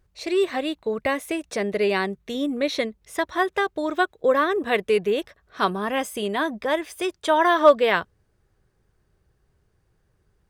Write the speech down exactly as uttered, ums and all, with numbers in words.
श्रीहरिकोटा से चंद्रयान तीन मिशन सफलतापूर्वक उड़ान भरते देख हमारा सीना गर्व से चौड़ा हो गया।